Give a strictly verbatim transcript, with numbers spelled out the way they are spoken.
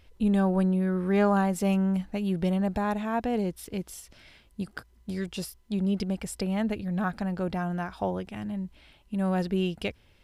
you know, when you're realizing that you've been in a bad habit, it's, it's, you, you're just, you need to make a stand that you're not going to go down in that hole again. And, you know, as we get